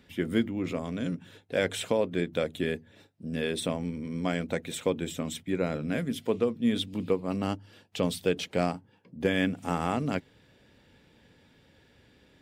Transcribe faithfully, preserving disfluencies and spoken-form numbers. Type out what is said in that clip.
wydłużonym, tak jak schody takie są, mają takie schody, są spiralne, więc podobnie jest zbudowana cząsteczka D N A.